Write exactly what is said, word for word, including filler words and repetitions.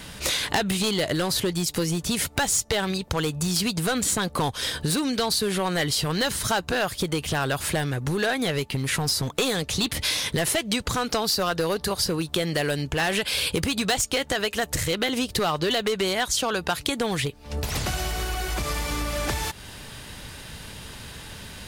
Abbeville lance le dispositif Passe Permis pour les dix-huit vingt-cinq ans. Zoom dans ce journal sur neuf rappeurs qui déclarent leur flamme à Boulogne avec une chanson et un clip. La fête du printemps sera de retour ce week-end à Lone Plage. Et puis du basket avec la très belle victoire de la B B R sur le parquet d'Angers.